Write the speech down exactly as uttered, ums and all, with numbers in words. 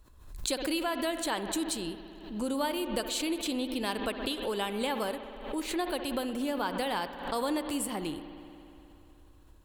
चक्रीवादळ चांचूची गुरुवारी दक्षिण चिनी किनारपट्टी ओलांडल्यावर उष्णकटिबंधीय वादळात अवनती झाली.